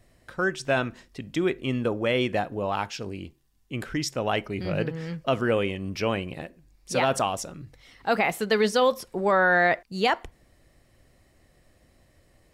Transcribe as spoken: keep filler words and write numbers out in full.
encourage them to do it in the way that will actually increase the likelihood mm-hmm. of really enjoying it. So yeah. that's awesome. Okay, so the results were, yep.